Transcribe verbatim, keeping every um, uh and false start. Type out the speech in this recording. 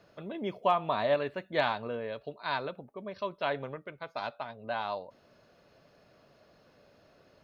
มันไม่มีความหมายอะไรสักอย่างเลยอะผมอ่านแล้วผมก็ไม่เข้าใจเหมือนมันเป็นภาษาต่างดาว